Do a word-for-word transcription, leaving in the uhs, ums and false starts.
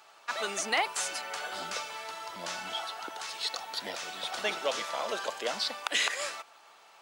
Happens next. I think Robbie Fowler's got the answer.